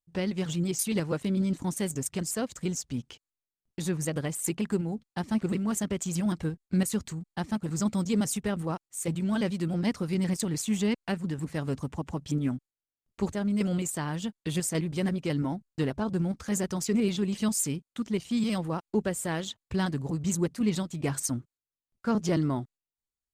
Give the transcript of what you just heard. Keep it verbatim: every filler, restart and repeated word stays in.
Belle Virginie suit la voix féminine française de Scansoft Real Speak. Je vous adresse ces quelques mots, afin que vous et moi sympathisions un peu, mais surtout, afin que vous entendiez ma superbe voix, c'est du moins l'avis de mon maître vénéré sur le sujet, à vous de vous faire votre propre opinion. Pour terminer mon message, je salue bien amicalement, de la part de mon très attentionné et joli fiancé, toutes les filles et envoie, au passage, plein de gros bisous à tous les gentils garçons. Cordialement.